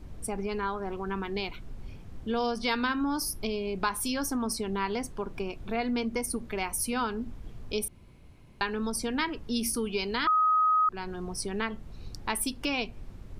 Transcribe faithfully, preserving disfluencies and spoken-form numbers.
ser llenado de alguna manera. Los llamamos eh, vacíos emocionales porque realmente su creación es plano emocional y su llenado es plano emocional. Así que